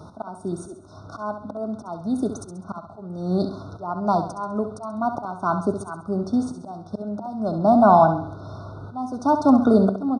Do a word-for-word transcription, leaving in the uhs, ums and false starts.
ตราสี่สิบคาดเริ่มจ่ายยี่สิบสิงหาคมนี้ย้ำนายจ้างลูกจ้างมาตราสามสิบสามพื้นที่สีแดงเข้มได้เงินแน่นอนนายสุชาติชมกลิ่นรัฐมน